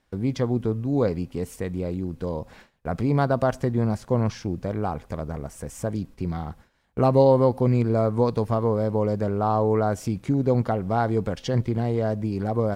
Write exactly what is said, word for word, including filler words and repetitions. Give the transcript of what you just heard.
Ho ricevuto due richieste di aiuto, la prima da parte di una sconosciuta e l'altra dalla stessa vittima. Lavoro con il voto favorevole dell'Aula, si chiude un calvario per centinaia di lavoratori